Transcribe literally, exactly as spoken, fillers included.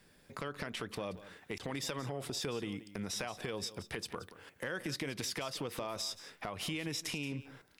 Clare Country Club, a twenty-seven hole facility in the South Hills of Pittsburgh. Eric is going to discuss with us how he and his team